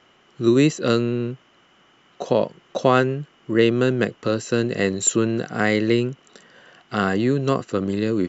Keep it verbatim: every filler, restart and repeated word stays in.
Louis Ng Kok Kwang Ronald MacPherson and Soon Ai Ling Are YOU not familiar with